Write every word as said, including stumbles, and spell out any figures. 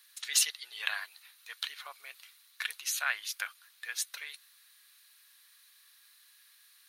visit in Iran, the parliament criticized the strict